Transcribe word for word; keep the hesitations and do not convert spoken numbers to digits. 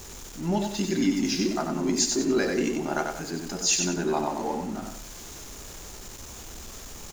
Molti critici hanno visto in lei una rappresentazione della Madonna.